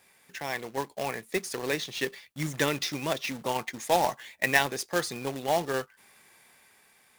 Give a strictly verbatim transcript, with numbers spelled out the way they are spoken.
trying to work on and fix the relationship, you've done too much, you've gone too far, and now this person no longer